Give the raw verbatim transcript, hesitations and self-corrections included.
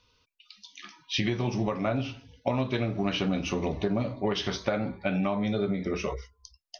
Si ve dels governants, o no tenen coneixement sobre el tema o és que estan en nòmina de Microsoft.